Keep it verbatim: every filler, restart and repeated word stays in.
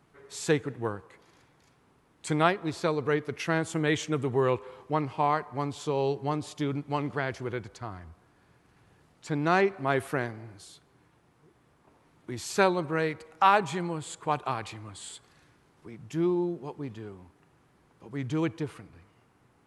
sacred work. Tonight we celebrate the transformation of the world, one heart, one soul, one student, one graduate at a time. Tonight, my friends, we celebrate agimus quod agimus. We do what we do, but we do it differently.